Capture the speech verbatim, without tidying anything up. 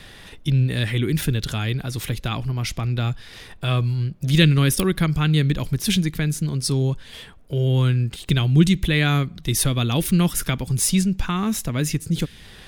in äh, Halo Infinite rein, also vielleicht da auch nochmal spannender. Ähm, wieder eine neue Story-Kampagne, mit, auch mit Zwischensequenzen und so. Und genau, Multiplayer, die Server laufen noch. Es gab auch einen Season Pass, da weiß ich jetzt nicht, ob